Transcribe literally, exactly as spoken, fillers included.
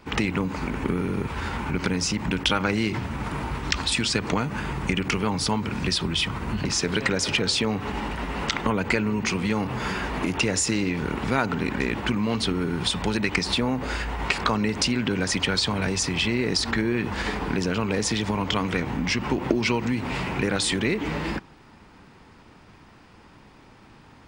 Donc euh, le principe de travailler sur ces points et de trouver ensemble les solutions. Et c'est vrai que la situation dans laquelle nous nous trouvions était assez vague. Tout le monde se, se posait des questions. Qu'en est-il de la situation à la S C G? Est-ce que les agents de la S C G vont rentrer en grève? Je peux aujourd'hui les rassurer.